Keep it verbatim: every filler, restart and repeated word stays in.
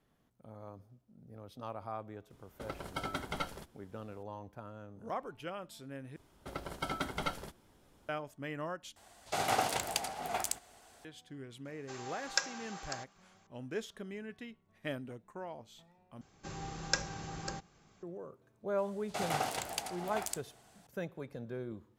Uh, you know, it's not a hobby, it's a profession. We've done it a long time. Robert Johnson and his South Main Arts who has made a lasting impact on this community and across your work. Well, we can, we like to think we can do